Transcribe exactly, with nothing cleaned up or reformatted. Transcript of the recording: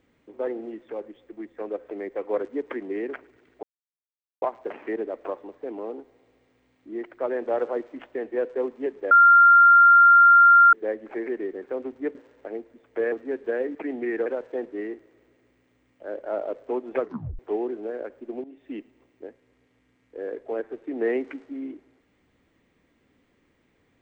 dar início à distribuição da semente agora dia primeiro, quarta-feira da próxima semana, e esse calendário vai se estender até o dia dez de fevereiro. Então, do dia, a gente espera o dia dez, primeiro, para atender a, a, a todos os agricultores, né, aqui do município, né, é, com essa semente que